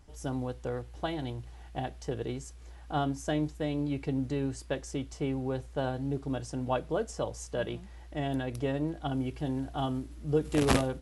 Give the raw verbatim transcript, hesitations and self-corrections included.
them with their planning activities. Um, same thing, you can do SPECT C T with uh, nuclear medicine white blood cell study. Mm-hmm. And again, um, you can um, look do a